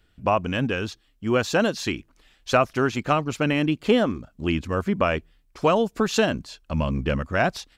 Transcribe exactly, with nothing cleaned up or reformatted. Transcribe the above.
Bob Menendez, U S Senate seat. South Jersey Congressman Andy Kim leads Murphy by twelve percent among Democrats.